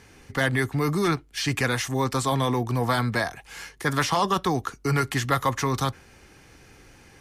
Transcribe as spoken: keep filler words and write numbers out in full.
Pernyők mögül sikeres volt az analóg november. Kedves hallgatók, önök is bekapcsolódhat